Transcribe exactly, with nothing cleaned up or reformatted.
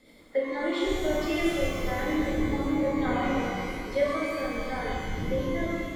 The commission purchased its land in common with Governor Jefferson Dahl, later